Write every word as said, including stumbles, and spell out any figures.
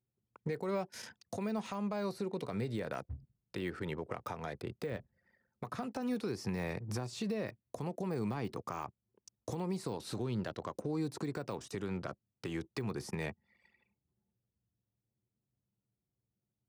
でこれは米の販売をすることがメディアだっていうふうに僕ら考えていて、まあ、簡単に言うとですね、雑誌でこの米うまいとかこの味噌すごいんだとかこういう作り方をしてるんだって言ってもですね、